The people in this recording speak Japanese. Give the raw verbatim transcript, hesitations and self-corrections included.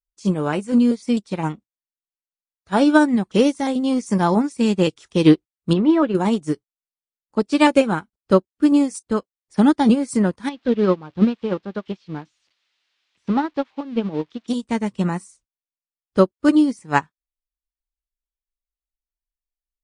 地のワイズニュース一覧。台湾の経済ニュースが音声で聞ける、耳よりワイズ。こちらでは、トップニュースと、その他ニュースのタイトルをまとめてお届けします。スマートフォンでもお聞きいただけます。トップニュースは、